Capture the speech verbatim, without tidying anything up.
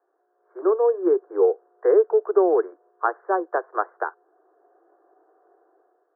日野野井駅を定刻通り発車いたしました。